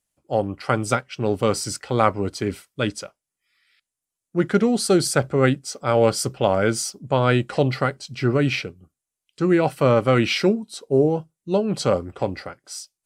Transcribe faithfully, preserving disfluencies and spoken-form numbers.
on transactional versus collaborative later. We could also separate our suppliers by contract duration. Do we offer very short or long-term contracts?